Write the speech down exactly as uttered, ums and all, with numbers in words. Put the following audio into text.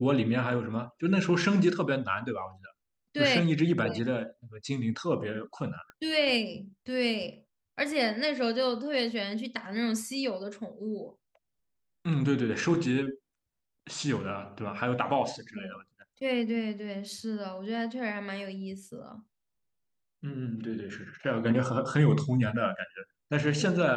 国里面还有什么？就那时候升级特别难，对吧？我记得，就升一只一百级的那个精灵特别困难。对对，而且那时候就特别喜欢去打那种稀有的宠物。嗯，对对对，收集稀有的，对吧？还有打 boss 之类的，我记得。对对对，是的，我觉得确实还蛮有意思的。嗯，对对是是这样，感觉很很有童年的感觉。但是现在